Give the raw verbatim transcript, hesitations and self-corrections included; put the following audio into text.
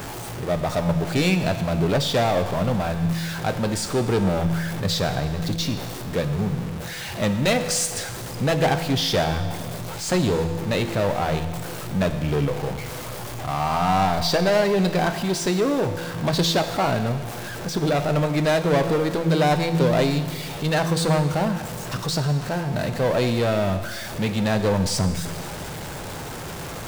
Diba? Baka mabuking at madulas siya o kung ano man at madiscover mo na siya ay nag-cheat. Ganun. And next, nag-accuse siya sa'yo na ikaw ay nagloloko. Ah, siya na yung nag-accuse sa'yo. Masasyak ka, no? Kasi wala ka namang ginagawa, pero itong lalaki ito ay inaakusahan ka. Akusahan ka na ikaw ay uh, may ginagawang something.